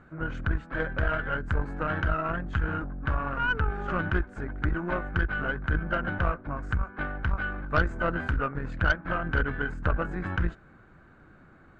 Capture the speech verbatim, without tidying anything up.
Mir spricht der Ehrgeiz aus deiner Einschrift, Mann. Schon witzig, wie du auf Mitleid in deinem Park machst. Weißt alles über mich, kein Plan, wer du bist, aber siehst mich